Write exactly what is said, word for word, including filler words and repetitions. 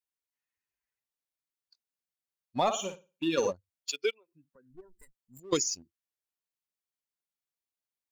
Маша пела четырнадцать поделков восемь.